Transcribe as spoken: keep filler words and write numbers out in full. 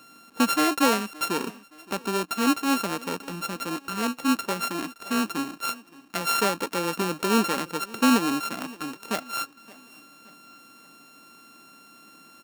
He tried to ask truth, but the attempt resulted in such an odd contortion of countenance as said that there was no danger of his pluming himself on the cliff.